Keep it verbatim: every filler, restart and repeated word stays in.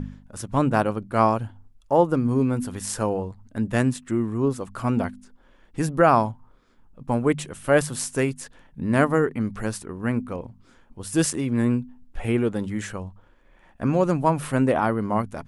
as upon that of a god, all the movements of his soul, and thence drew rules of conduct. His brow, upon which affairs of state never impressed a wrinkle, was this evening paler than usual, and more than one friendly eye remarked that